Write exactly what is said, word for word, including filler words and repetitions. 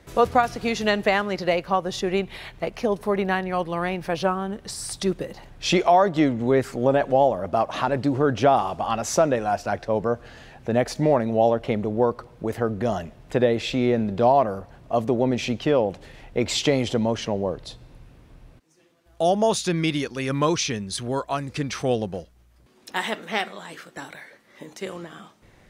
Both prosecution and family today call the shooting that killed forty-nine-year-old Lorraine Fajan stupid. She argued with Lynette Waller about how to do her job on a Sunday last October. The next morning, Waller came to work with her gun. Today, she and the daughter of the woman she killed exchanged emotional words. Almost immediately, emotions were uncontrollable. I haven't had a life without her until now.